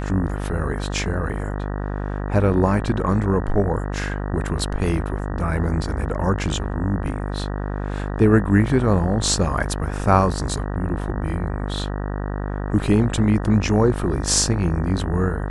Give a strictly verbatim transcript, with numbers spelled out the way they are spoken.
drew the fairy's chariot, had alighted under a porch which was paved with diamonds and had arches of rubies. They were greeted on all sides by thousands of beautiful beings, who came to meet them joyfully, singing these words: